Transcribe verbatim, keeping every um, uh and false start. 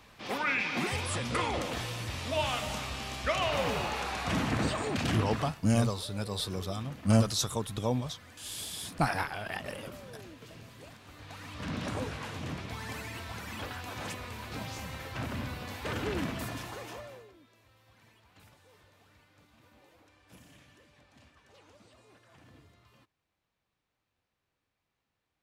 Europa, ja. net, als, net als Lozano. Ja. Dat het zijn grote droom was. Nou ja...